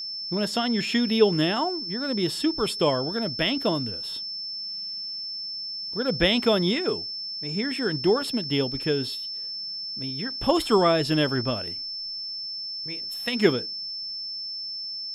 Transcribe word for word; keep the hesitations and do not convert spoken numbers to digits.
You want to sign your shoe deal now? You're going to be a superstar. We're going to bank on this. We're going to bank on you. I mean, here's your endorsement deal because, I mean, you're posterizing everybody. I mean, think of it.